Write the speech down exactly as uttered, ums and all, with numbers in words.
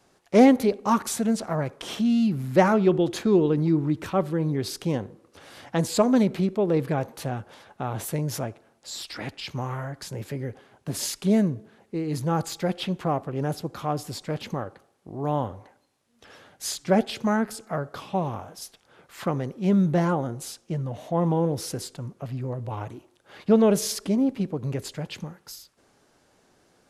Antioxidants are a key, valuable tool in you recovering your skin. And so many people, they've got uh, uh, things like stretch marks, and they figure the skin is not stretching properly, and that's what caused the stretch mark. Wrong. Stretch marks are caused from an imbalance in the hormonal system of your body. You'll notice skinny people can get stretch marks.